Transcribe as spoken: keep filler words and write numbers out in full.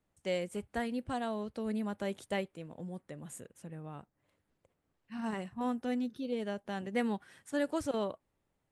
で、絶対にパラオ島にまた行きたいって今思ってます、それは。はい、本当に綺麗だったんで、でも、それこそ、